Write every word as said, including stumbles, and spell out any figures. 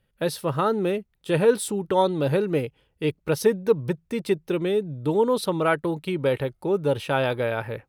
Isfahan में Chehel Sotoun महल में एक प्रसिद्ध भित्तिचित्र में दोनों सम्राटों की बैठक को दर्शाया गया है।